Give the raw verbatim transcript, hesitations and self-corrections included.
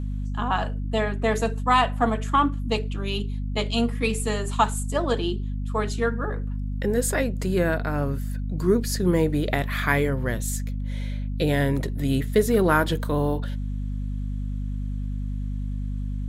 uh, there, there's a threat from a Trump victory that increases hostility towards your group. And this idea of groups who may be at higher risk and the physiological